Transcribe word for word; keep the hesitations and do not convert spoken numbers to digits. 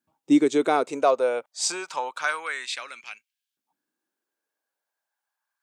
第一个就是刚刚有听到的狮头开会小冷盘。